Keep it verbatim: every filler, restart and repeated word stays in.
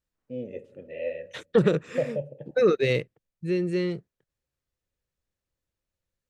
いいですね。なので、全然